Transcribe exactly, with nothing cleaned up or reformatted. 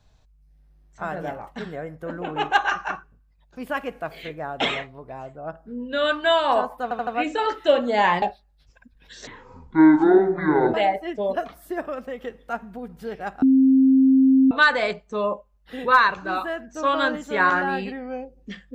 Ah, Sempre da là. quindi ha vinto lui. Mi sa che t'ha fregato l'avvocato. Non ho risolto niente. Ho detto, la sensazione che t'ha buggerato. Mi ha detto, guarda, sono anziani.